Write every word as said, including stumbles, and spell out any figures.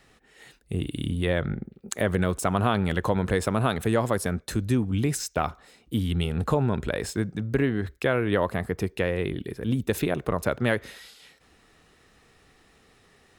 i, i eh, Evernote-sammanhang eller Commonplace-sammanhang. För jag har faktiskt en to-do-lista i min Commonplace. Det, det brukar jag kanske tycka är lite, lite fel på något sätt. Men jag,